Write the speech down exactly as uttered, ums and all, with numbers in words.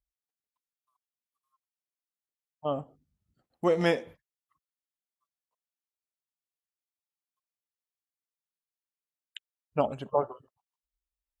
Ah. Ouais, mais non, j'ai pas.